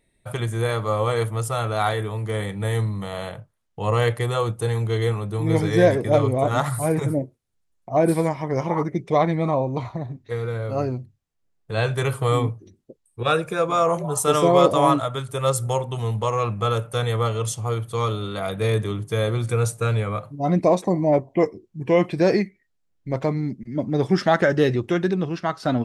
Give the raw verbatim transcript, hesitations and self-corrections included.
في الابتدائي ابقى واقف مثلا، الاقي عيل يقوم جاي نايم آه، ورايا كده، والتاني يقوم جاي جاي من قدام، جاي يوم زي زائقني كده ايوه، وبتاع. عارف انا، عارف انا الحركه الحركه دي كنت بعاني منها والله. يا لهوي. ايوه. العيال دي رخمة أوي. وبعد كده بقى رحنا بس ثانوي انا بقى، طبعا اه قابلت ناس برضو من بره البلد تانية بقى، غير صحابي بتوع الإعدادي والبتاع، قابلت ناس تانية بقى. يعني انت اصلا ما بتوع بتوع ابتدائي ما كان ما ما دخلوش معاك اعدادي، وبتوع اعدادي ما دخلوش معاك ثانوي.